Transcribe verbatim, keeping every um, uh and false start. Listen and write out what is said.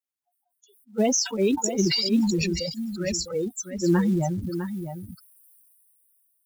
Braithwaite est le fils de Joseph Braithwaite de Marianne.